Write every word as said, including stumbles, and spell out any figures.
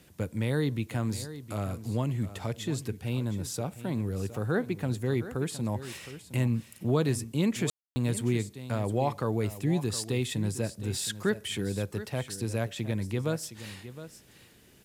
But Mary becomes, Mary becomes uh, one who uh, touches one the pain and the suffering, really. For her, it becomes very personal. Very personal. And what is interesting as we uh, walk our way through this station is that the scripture that the text is actually going to give us